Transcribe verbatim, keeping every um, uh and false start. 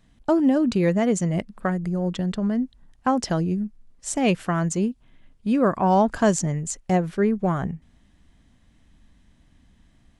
"Oh, no, dear, that isn't it," cried the old gentleman. "I'll tell you. Say, Phronsie, you are all cousins, every one."